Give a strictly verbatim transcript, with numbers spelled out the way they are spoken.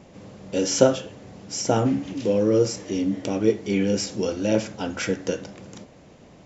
as such some borrowers in public areas were left untreated